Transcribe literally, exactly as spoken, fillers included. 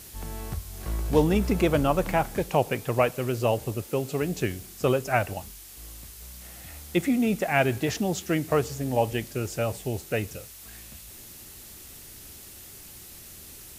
We'll need to give another Kafka topic to write the result of the filter into, so let's add one. If you need to add additional stream processing logic to the Salesforce data,